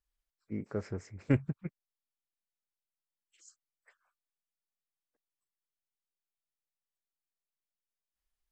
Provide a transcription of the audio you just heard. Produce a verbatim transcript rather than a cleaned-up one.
y cosas así.